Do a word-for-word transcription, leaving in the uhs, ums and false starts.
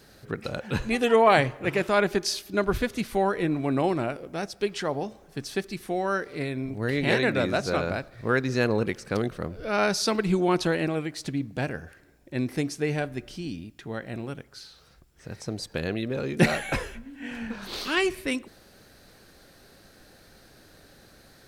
that. Neither do I. Like, I thought if it's number fifty-four in Winona, that's big trouble. If it's fifty-four in where are you Canada, these, that's uh, not bad. Where are these analytics coming from? Uh, somebody who wants our analytics to be better and thinks they have the key to our analytics. Is that some spam email you got? I think